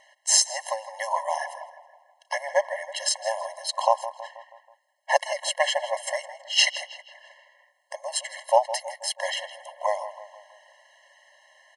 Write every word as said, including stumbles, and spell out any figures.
sniffling new arrival. I remember him just now in his coffin. Had the expression of a frightened chicken. The most revolting expression in the world.